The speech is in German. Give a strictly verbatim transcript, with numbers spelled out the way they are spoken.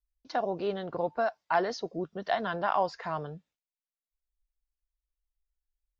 heterogenen Gruppe alle so gut miteinander auskamen.